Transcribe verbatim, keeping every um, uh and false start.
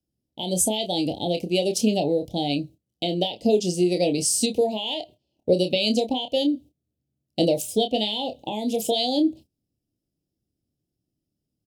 on the sideline, like the other team that we were playing, and that coach is either going to be super hot, where the veins are popping, and they're flipping out, arms are flailing,